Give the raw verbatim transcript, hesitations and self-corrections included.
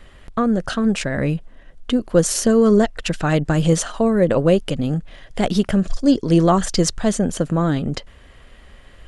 On the contrary, Duke was so electrified by his horrid awakening that he completely lost his presence of mind.